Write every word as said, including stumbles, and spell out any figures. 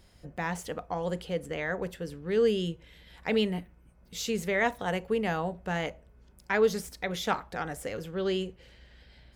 best of all the kids there, which was really, I mean, she's very athletic, we know, but I was just, I was shocked, honestly. It was really